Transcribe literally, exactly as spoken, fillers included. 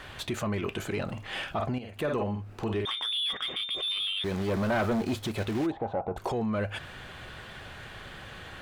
till familjeåterförening. Att neka dem på det men även icke-kategoriska sättet kommer